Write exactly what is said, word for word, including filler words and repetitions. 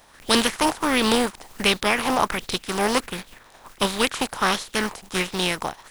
When the things were removed, they brought him a particular liquor, of which he caused them to give me a glass.